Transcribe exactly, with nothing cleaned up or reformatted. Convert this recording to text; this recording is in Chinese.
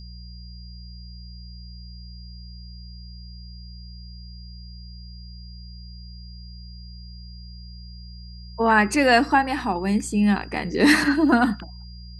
哇，这个画面好温馨啊，感觉。